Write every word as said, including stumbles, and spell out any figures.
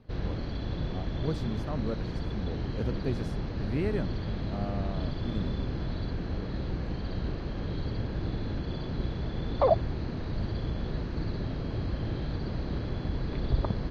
Осень, весна, он бывает российский футбол. Этот тезис верен а, или нет?